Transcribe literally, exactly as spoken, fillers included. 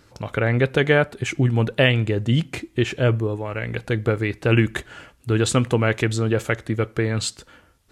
rengeteget, és úgymond engedik, és ebből van rengeteg bevételük. De hogy azt nem tudom elképzelni, hogy effektíve pénzt